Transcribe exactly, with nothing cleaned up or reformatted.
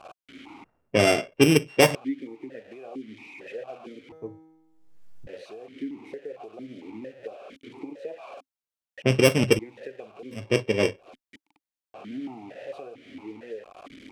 فكلمة صح دي كانت كلمة كبيرة أوي، مش أي حد يقول بس هي كلمة فكرة كلها إن أنت تكون صح أنت لازم تبقى غلط.